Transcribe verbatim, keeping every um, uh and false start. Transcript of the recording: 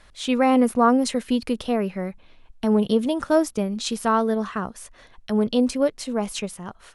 She ran as long as her feet could carry her, and when evening closed in, she saw a little house, and went into it to rest herself.